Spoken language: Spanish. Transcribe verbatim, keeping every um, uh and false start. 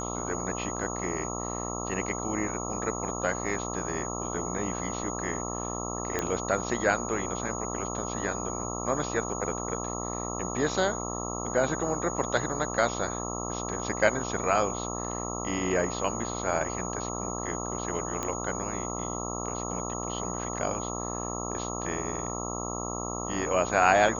de una chica que tiene que cubrir un reportaje este de, pues, de un edificio que, que lo están sellando y no saben por qué lo están sellando, ¿no? No, no es cierto, espérate, espérate. Empieza, van a hacer como un reportaje en una casa, este, se quedan encerrados y hay zombies, o sea, hay gente así como que, que se volvió loca, ¿no? Y, y pues así como tipos zombificados, este, y, o sea, hay algo